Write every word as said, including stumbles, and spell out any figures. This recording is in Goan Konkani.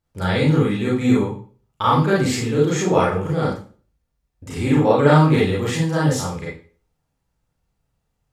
न्हायेन रोयिल्ल्यो बियो आमकां दिशिल्ल्यो तश्यो वाडूंक नात, धीर वगडावन गेल्लेभशेन जालें सामकें.